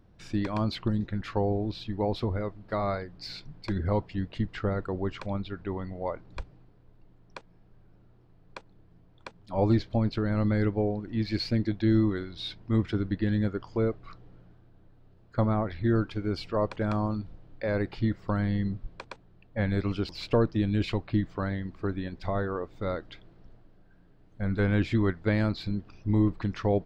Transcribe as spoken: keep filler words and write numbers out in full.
the on-screen controls, you also have guides to help you keep track of which ones are doing what. All these points are animatable. The easiest thing to do is move to the beginning of the clip, come out here to this drop down, add a keyframe, and it'll just start the initial keyframe for the entire effect. And then as you advance and move control